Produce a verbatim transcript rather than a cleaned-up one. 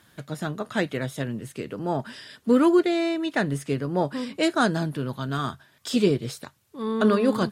作家さんが書いてらっしゃるんですけれども、ブログで見たんですけれども、うん、絵がなんていうのかな、綺麗でした。あの良かっ